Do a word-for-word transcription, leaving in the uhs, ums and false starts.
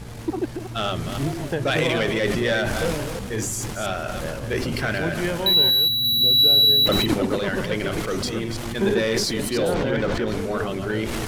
um, but anyway, the idea is uh, that he kind of, some people really aren't getting enough protein in the day, so you feel you end up feeling more hungry